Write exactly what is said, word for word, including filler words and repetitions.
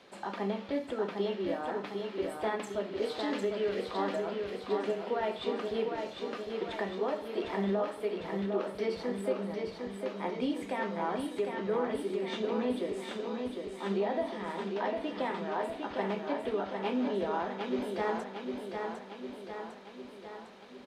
are connected to a D V R, which stands for Digital Video Recorder, using coaxial cable, which converts the analog signal to a digital signal, and these cameras give low-resolution images. On the other hand, I P cameras are connected to an N V R, which stands